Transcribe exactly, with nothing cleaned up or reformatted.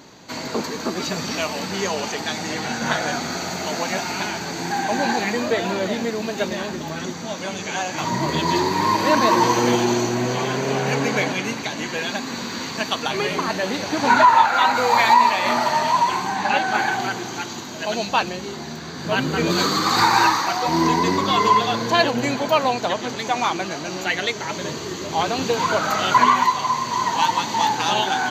ไม่ใช่แต่ของพี่โอเสียงดังดีมันได้เลยของคนนี้ของผมผมดึงเบรกมือพี่ไม่รู้มันจะไม่ต้องดึงมาไม่ต้องดึงก็ได้ครับไม่เป็นไม่ดึงเบรกมือที่กัดยิบเลยนะถ้าขับหลังไม่ปัดเดี๋ยวพี่คือผมลองดูงานไหนปัดปัดปัดปัดของผมปัดไหมพี่ปัดดึงปัดก็ดึงดึงก็ลงแล้วก็ใช่ผมดึงปุ๊บก็ลงแต่ว่าจังหวะมันเหมือนมันใส่กันเล็กตามไปเลยอ๋อต้องดึงกดวางวางวางเท้า